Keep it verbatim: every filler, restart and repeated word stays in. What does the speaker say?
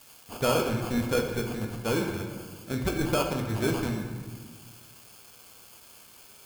start and soon start shifting its focus and put yourself in a position